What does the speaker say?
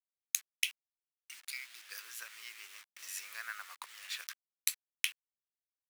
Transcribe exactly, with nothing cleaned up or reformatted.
ibiri gabizamu ibiri nizingana na makumi ashatu.